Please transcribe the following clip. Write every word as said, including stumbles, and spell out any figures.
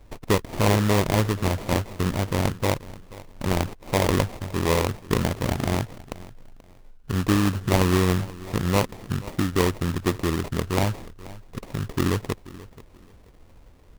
got far more out of myself than ever I thought, and I had far less of the world than ever I had. Indeed, my room, but not from Suzo's individualism of life, but simply lit up.